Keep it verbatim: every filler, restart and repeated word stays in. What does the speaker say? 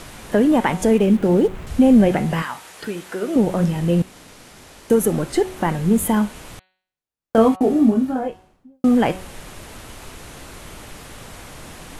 Tới nhà bạn chơi đến tối nên người bạn bảo Thùy cứ ngủ ở nhà mình. Do dự một chút và nói như sau: Tớ cũng muốn vậy, nhưng lại